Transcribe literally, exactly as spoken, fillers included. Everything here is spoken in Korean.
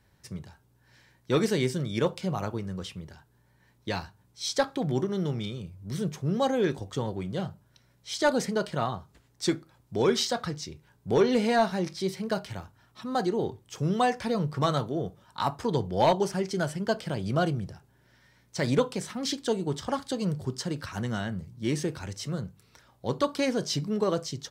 습니다. 여기서 예수는 이렇게 말하고 있는 것입니다. 야, 시작도 모르는 놈이 무슨 종말을 걱정하고 있냐? 시작을 생각해라. 즉, 뭘 시작할지, 뭘 해야 할지 생각해라. 한마디로 종말 타령 그만하고 앞으로 너 뭐하고 살지나 생각해라 이 말입니다. 자, 이렇게 상식적이고 철학적인 고찰이 가능한 예수의 가르침은 어떻게 해서 지금과 같이